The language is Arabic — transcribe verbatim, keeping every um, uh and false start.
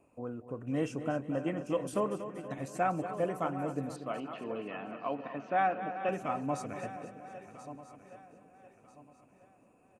والكورنيش، وكانت مدينة الأقصر تحسها مختلفة عن مدن الصعيد شوية يعني، أو تحسها مختلفة عن مصر حتى.